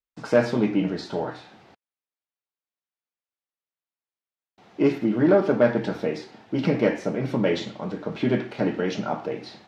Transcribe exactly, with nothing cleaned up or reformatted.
successfully been restored. If we reload the web interface, we can get some information on the computed calibration update.